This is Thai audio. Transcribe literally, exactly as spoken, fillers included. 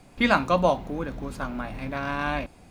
ที่หลังก็บอกกูเดี๋ยวกูสั่งใหม่ให้ได้